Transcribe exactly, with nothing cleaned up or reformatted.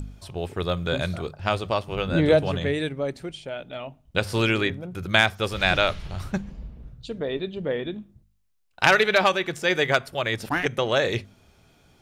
possible for them to end with? How's it possible for them to end with twenty? You got debated by Twitch chat now. That's literally the, the math doesn't add up. Debated, debated. I don't even know how they could say they got twenty. It's a freaking delay.